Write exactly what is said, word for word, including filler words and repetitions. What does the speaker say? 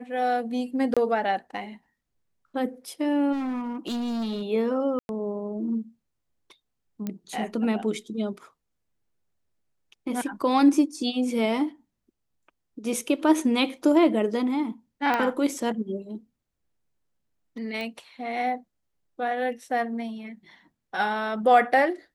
Week में दो बार आता है। अच्छा। यो। अच्छा तो ऐसा मैं था। पूछती हूँ अब। ऐसी हाँ। कौन सी चीज है जिसके पास नेक तो है, गर्दन है, पर हाँ। कोई सर नहीं है? नेक है पर सर नहीं है। आ, बॉटल।